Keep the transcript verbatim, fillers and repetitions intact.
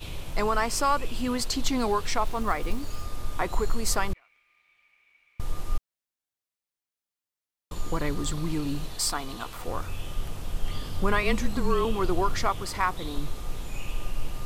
And when I saw that he was teaching a workshop on writing, I quickly signed up. What I was really signing up for. When I entered the room where the workshop was happening,